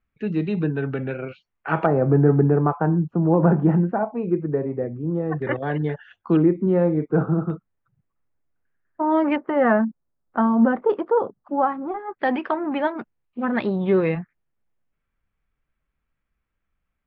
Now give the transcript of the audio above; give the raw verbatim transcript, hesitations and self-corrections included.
Itu jadi bener-bener apa ya, bener-bener makan semua bagian sapi gitu dari dagingnya, jeroannya, kulitnya gitu. Oh gitu ya. Oh, berarti itu kuahnya tadi kamu bilang warna hijau ya?